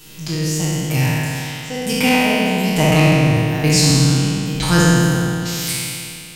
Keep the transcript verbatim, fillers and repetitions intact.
de Sadika. Sadika, elle vivait à Kaboul avec son trois enfants.